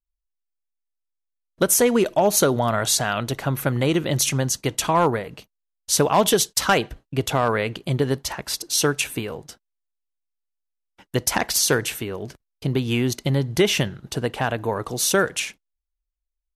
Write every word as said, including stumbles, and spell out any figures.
Let's say we also want our sound to come from Native Instruments Guitar Rig, so I'll just type Guitar Rig into the text search field. The text search field can be used in addition to the categorical search.